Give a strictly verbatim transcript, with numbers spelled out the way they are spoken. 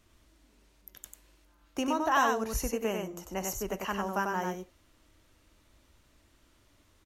Dim ond awr sydd i fynd nes bydd y canolfannau